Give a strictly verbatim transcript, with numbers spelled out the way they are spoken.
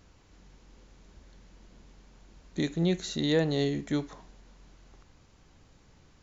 пикник сияние ютуб